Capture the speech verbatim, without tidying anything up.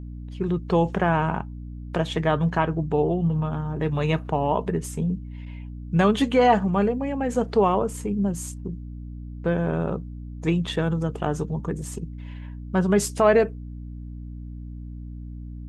que lutou para para chegar num cargo bom numa Alemanha pobre, assim. Não de guerra, uma Alemanha mais atual, assim, mas ah, vinte anos atrás, alguma coisa assim. Mas uma história